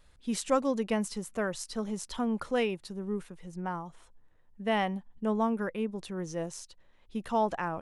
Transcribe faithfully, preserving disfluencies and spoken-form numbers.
He struggled against his thirst till his tongue clave to the roof of his mouth. Then, no longer able to resist, he called out,